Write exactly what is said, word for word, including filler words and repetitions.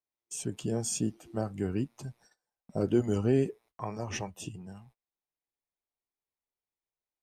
Ce qui incite Marguerite à demeurer en Argentine.